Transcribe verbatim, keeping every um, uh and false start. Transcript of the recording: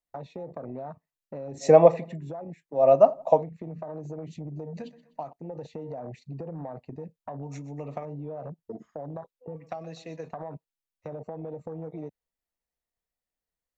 Ben şey yaparım ya, eee, sinema fikri güzelmiş bu arada. Komik film falan izlemek için gidilebilir. Aklıma da şey gelmişti. Giderim markete, abur cuburları falan yiyiverim. Ondan sonra bir tane şeyde tamam telefon telefon yok.